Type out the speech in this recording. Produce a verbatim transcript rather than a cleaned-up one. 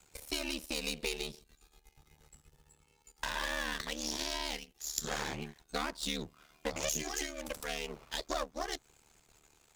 Silly, silly Billy. Ah, my head. Got you. Hit you two in the brain. Well, what a